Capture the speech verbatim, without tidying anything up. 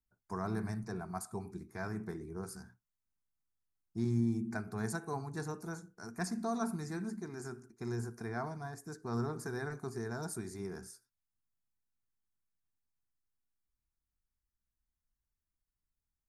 probablemente la más complicada y peligrosa. Y tanto esa como muchas otras, casi todas las misiones que les, que les entregaban a este escuadrón se eran consideradas suicidas.